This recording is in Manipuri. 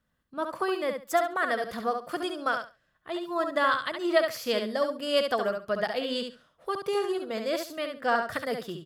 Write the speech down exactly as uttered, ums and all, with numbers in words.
ꯃꯈꯣꯏꯅ ꯆꯞ ꯃꯥꯟꯅꯕ ꯊꯕꯛ ꯈꯨꯗꯤꯡꯃꯛ ꯑꯩꯉꯣꯟꯗ ꯑꯅꯤꯔꯛ ꯁꯦꯜ ꯂꯧꯒꯦ ꯇꯧꯔꯛꯄꯗ ꯑꯩ ꯍꯣꯇꯦꯜꯒꯤ ꯃꯦꯅꯦꯖꯃꯦꯟꯠꯀ ꯈꯠꯅꯈꯤ꯫